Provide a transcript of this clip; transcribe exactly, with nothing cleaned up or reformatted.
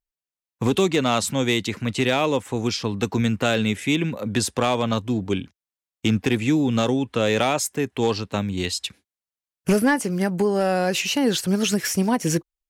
В итоге на основе этих материалов вышел документальный фильм «Без права на дубль». Интервью Наруто и Расты тоже там есть. Вы знаете, у меня было ощущение, что мне нужно их снимать и записывать